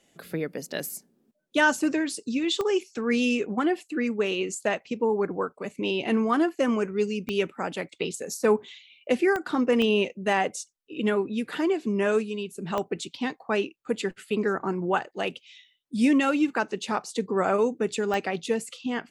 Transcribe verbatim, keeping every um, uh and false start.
for your business? Yeah, so there's usually three, one of three ways that people would work with me. And one of them would really be a project basis. So if you're a company that, you know, you kind of know you need some help, but you can't quite put your finger on what, like, you know, you've got the chops to grow, but you're like, I just can't